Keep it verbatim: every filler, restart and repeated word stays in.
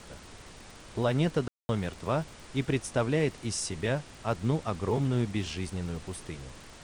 Планета давно мертва и представляет из себя одну огромную безжизненную пустыню.